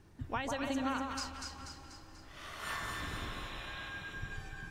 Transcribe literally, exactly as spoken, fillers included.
Why is everything locked?